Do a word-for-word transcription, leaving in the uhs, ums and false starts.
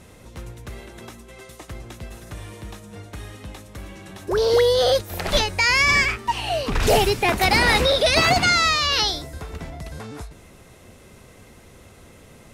見つけた。デルタからは逃げられない。